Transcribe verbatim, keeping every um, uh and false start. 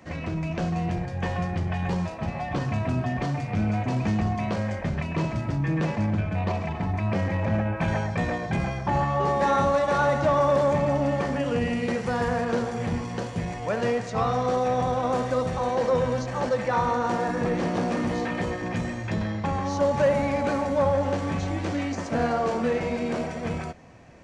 Talk of all those other guys. So baby, won't you please tell me